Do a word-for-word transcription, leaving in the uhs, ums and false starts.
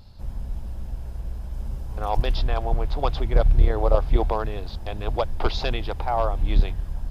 And I'll mention that when we, once we get up in the air what our fuel burn is and then what percentage of power I'm using.